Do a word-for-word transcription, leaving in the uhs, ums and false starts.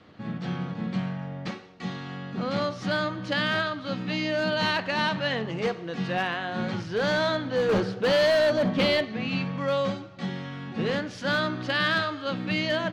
Oh, sometimes I feel like I've been hypnotized under a spell that can't be broke. And sometimes I feel